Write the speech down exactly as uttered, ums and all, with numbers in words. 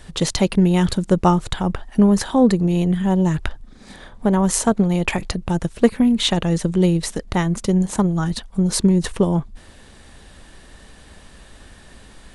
just taken me out of the bathtub and was holding me in her lap, when I was suddenly attracted by the flickering shadows of leaves that danced in the sunlight on the smooth floor.